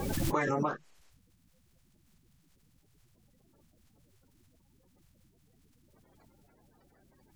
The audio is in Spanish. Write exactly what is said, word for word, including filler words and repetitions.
Bueno, ma-